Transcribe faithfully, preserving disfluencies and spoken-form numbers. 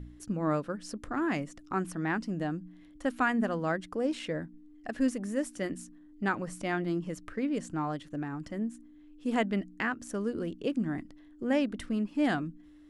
was moreover surprised, on surmounting them, to find that a large glacier, of whose existence, notwithstanding his previous knowledge of the mountains, he had been absolutely ignorant, lay between him